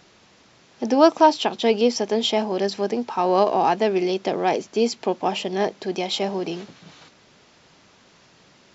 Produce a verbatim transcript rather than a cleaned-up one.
a dual class structure gives certain shareholders voting power or other related rights disproportionate to their shareholding